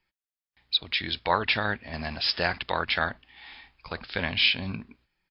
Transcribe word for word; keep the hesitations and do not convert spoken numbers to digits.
So we'll choose bar chart and then a stacked bar chart. Click Finish, and